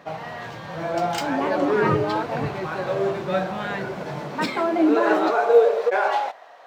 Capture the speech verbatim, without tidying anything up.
Bắt tôi lên ba.